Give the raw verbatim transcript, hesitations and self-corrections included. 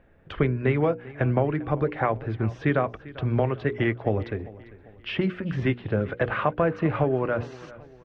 between NIWA and Māori Public Health has been set up to monitor air quality. Chief Executive at Hapaete Hauora